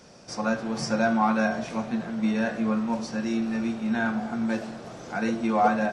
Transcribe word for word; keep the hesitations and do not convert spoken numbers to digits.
الصلاة والسلام على أشرف الأنبياء والمرسلين نبينا محمد عليه وعلى